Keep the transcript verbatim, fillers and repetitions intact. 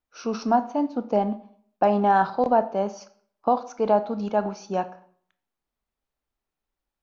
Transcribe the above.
Susmatzen zuten, baina aho batez hortz geratu dira guziak.